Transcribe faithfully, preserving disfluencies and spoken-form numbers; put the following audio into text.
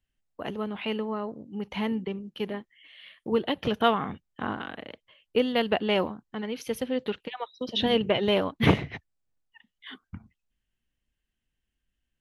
والوانه حلوه ومتهندم كده. والاكل طبعا آه، الا البقلاوه، انا نفسي اسافر تركيا مخصوص عشان البقلاوه.